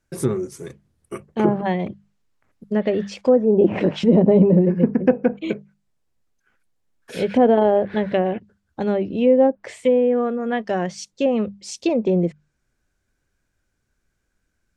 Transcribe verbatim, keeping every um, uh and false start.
そうなんですね。あ、はい。なんか一個人で行くわけではないので、別に。え、ただ、なんか、あの、留学生用のなんか試験、試験って言うんです